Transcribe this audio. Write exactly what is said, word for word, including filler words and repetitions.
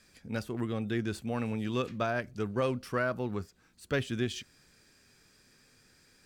And that's what we're going to do this morning. When you look back, the road traveled with, especially this year,